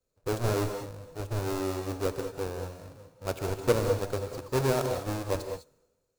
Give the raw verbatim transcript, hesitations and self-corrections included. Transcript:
Poznajú, poznajú ľudia majú odporné zákazníci chodia a vy vlastne